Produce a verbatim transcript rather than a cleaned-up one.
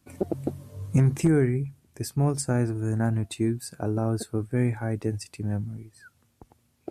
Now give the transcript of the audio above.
In theory, the small size of the nanotubes allows for very high density memories.